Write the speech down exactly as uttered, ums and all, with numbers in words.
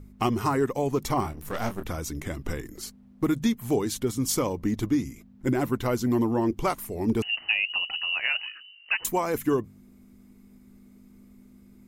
I'm hired all the time for advertising campaigns. But a deep voice doesn't sell B two B, and advertising on the wrong platform doesn't. That's why if you're a